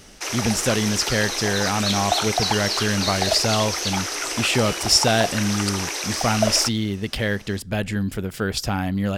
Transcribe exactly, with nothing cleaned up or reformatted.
you've been studying this character on and off with the director and by yourself, and you show up to set and you, you finally see the character's bedroom for the first time. You're